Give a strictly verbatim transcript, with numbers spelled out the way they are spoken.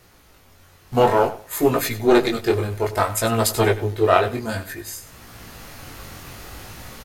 Monroe fu una figura di notevole importanza nella storia culturale di Memphis.